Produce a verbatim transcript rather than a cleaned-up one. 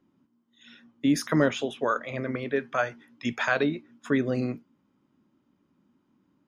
These commercials were animated by DePatie Freleng.